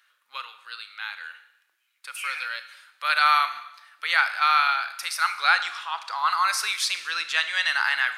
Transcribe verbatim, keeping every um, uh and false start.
what'll really matter to further it. But um, but yeah, uh, Tayson, I'm glad you hopped on. Honestly, you seem really genuine, and I, and I